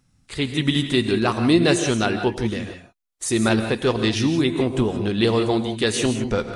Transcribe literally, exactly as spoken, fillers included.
Crédibilité de l'armée nationale populaire. Ces malfaiteurs déjouent et contournent les revendications du peuple.